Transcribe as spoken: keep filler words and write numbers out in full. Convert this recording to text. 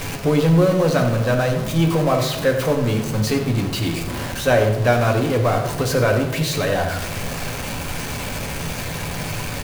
बयजोंबो मोजां मोनजानाय ई-कमार्स प्लेटफर्मनि मोनसे बिदिन्थि जाय दानारि एबा बोसोरारि फिस लाया।